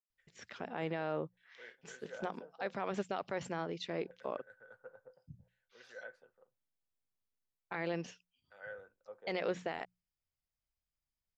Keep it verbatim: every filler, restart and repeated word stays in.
It's kind, I know it's Where's your it's not. accent I from? promise it's not a personality trait, but Where's your accent from? Ireland, Ireland. and Okay. it was that.